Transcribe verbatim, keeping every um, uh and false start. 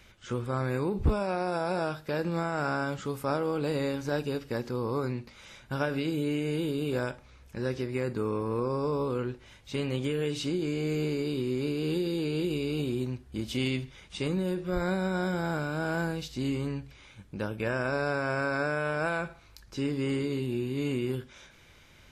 שופר מאופח קדמה, שופר הולך זקף קטון, רביע זקף גדול, שני גירשין, יציב שני פשטין, דרגה תביר.